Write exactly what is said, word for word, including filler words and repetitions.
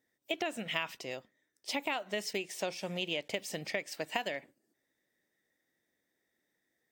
It doesn't have to. Check out this week's social media tips and tricks with Heather.